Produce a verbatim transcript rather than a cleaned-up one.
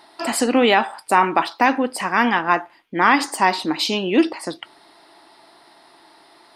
тасаг руу явах зам бартаагүй цагаан агаад нааш цааш машин ер тасардаг.